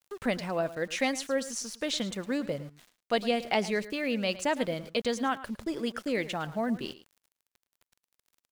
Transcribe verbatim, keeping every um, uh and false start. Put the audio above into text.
Print, however, transfers the suspicion to Reuben, but yet, as your theory makes evident, it does not completely clear John Hornby.